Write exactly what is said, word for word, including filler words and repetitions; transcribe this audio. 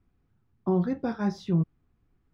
En réparation.